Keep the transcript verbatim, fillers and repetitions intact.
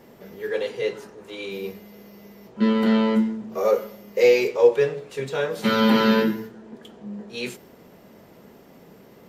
you're going to hit the uh, A open two times, E,